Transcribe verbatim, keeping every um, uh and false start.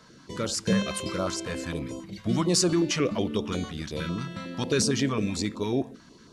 pekařské a cukrářské firmy. Původně se vyučil autoklempířem, poté se živil muzikou